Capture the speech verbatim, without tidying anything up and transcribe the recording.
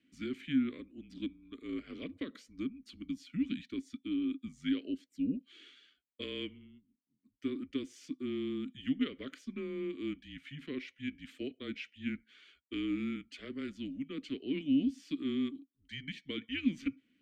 sehr viel an unseren äh, Heranwachsenden, zumindest höre ich das äh, sehr oft so, ähm, da, dass äh, junge Erwachsene, äh, die FIFA spielen, die Fortnite spielen, äh, teilweise hunderte Euros, äh, die nicht mal ihre sind,